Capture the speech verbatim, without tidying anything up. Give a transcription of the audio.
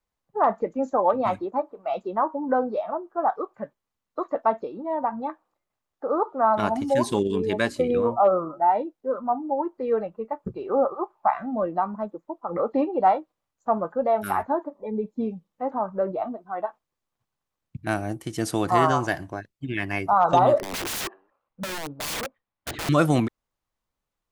Tức là thịt chiên xù ở nhà chị thấy chị mẹ chị nấu cũng đơn giản lắm, cứ là ướp thịt, ướp thịt ba chỉ nhá Đăng nhá. Cứ ướp là À, móng thịt chiên muối, xù dùng thịt ba chỉ đúng tiêu, không? ừ đấy, cứ móng muối tiêu này kia các kiểu, rồi ướp khoảng mười lăm hai mươi phút hoặc nửa tiếng gì đấy. Xong rồi cứ đem cả À, thớ thịt đem đi chiên. Thế thôi, đơn giản vậy thôi đó. à thịt chiên xù thế đơn Ờ, giản quá. Nhưng mà này ờ không như đấy. thế. Ừ, đấy. Mỗi vùng